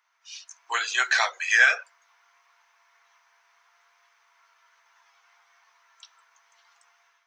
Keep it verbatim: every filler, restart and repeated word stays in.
Will you come here?